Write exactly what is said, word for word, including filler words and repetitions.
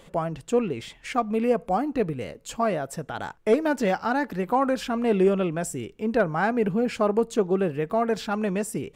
Point চল্লিশ, সব মিলিয়ে পয়েন্ট টেবিলে ছয় আছে তারা। এই ম্যাচে আর এক রেকর্ডের সামনে লিওনেল মেসি। ইন্টার মায়ামির হয়ে সর্বোচ্চ গোলের রেকর্ডের সামনে মেসি